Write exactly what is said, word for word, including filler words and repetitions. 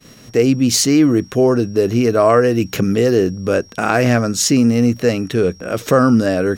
The A B C reported that he had already committed, but I haven't seen anything to affirm that or